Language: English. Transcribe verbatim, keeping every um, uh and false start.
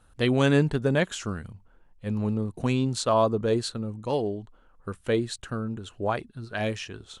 They went into the next room, and when the queen saw the basin of gold, her face turned as white as ashes.